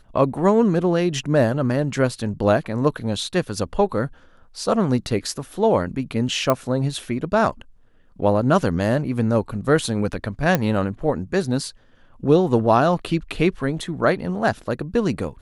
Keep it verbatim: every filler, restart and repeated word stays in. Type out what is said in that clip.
A grown middle-aged man, a man dressed in black and looking as stiff as a poker, suddenly takes the floor and begins shuffling his feet about, while another man, even though conversing with a companion on important business, will the while keep capering to right and left like a billy goat.